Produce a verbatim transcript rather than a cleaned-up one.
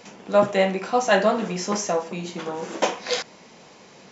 love them because I don't want to be so selfish you know